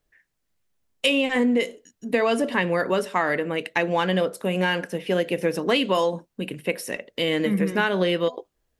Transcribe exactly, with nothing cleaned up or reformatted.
And there was a time where it was hard. I'm like, I want to know what's going on because I feel like if there's a label, we can fix it. And if mm-hmm. there's not a label,